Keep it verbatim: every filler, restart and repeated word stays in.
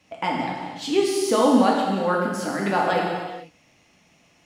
And there. She is so much more concerned about like